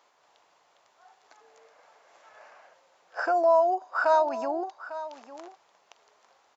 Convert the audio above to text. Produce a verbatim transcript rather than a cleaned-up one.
Hello, how you? How you?